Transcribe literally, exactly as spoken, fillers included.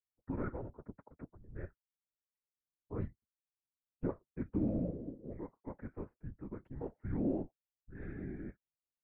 ドライバーの方とか特にね。はい。じゃあ、えっと、音楽かけさせていただきますよ。えー